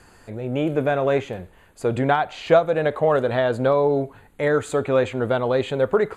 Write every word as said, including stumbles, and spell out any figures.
They need the ventilation. So do not shove it in a corner that has no air circulation or ventilation. They're pretty